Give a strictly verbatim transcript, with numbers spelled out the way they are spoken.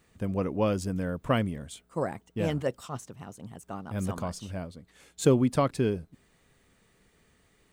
than what it was in their prime years. Correct. Yeah. And the cost of housing has gone up and so much. And the cost much. of housing. So we talked to